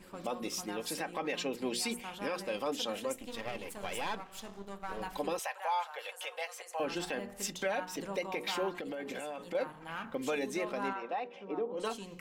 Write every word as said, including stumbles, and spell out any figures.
bande dessinée. Donc ça, c'est la première chose. Mais aussi, c'est un vent de changement culturel incroyable. On commence à croire que le Québec, c'est pas juste un petit peuple, c'est peut-être quelque chose comme un grand peuple, comme va le dire René Lévesque. Et donc, on a